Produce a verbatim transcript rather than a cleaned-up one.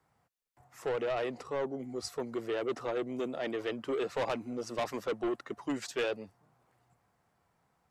Vor der Eintragung muss vom Gewerbetreibenden ein eventuell vorhandenes Waffenverbot geprüft werden.